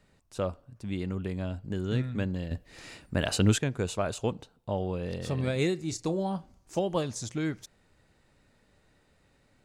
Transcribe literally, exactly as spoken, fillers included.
så det vi er endnu længere nede, ikke? Mm. Men, øh, men altså, nu skal han køre Schweiz rundt. Og, øh, som jo er et af de store forberedelsesløb.